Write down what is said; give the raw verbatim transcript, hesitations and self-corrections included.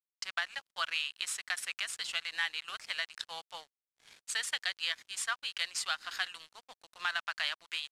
teba le gore e sekaseke sešwalenaane lotlhe la ditlhopho se se ka diegisa go ikanisiwa ga galong go go kokomala paka ya bobedi.